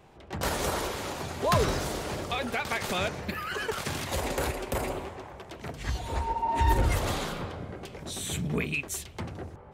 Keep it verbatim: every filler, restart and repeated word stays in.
Whoa! Oh, that backfired. Sweet.